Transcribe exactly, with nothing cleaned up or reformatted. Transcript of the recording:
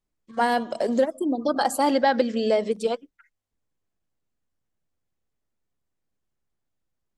ما ب- دلوقتي الموضوع بقى سهل بقى بالفيديوهات.